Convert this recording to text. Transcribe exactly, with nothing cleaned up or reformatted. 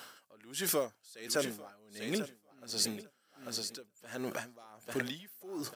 Og Lucifer, Satan, Lucifer, var jo en engel. Altså sådan, altså, han, han var på lige fod